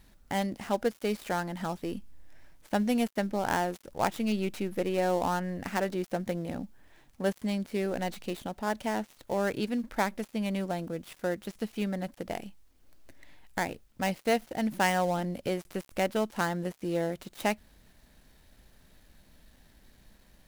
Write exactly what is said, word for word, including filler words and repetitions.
and help it stay strong and healthy. Something as simple as watching a YouTube video on how to do something new, listening to an educational podcast, or even practicing a new language for just a few minutes a day. All right, my fifth and final one is to schedule time this year to check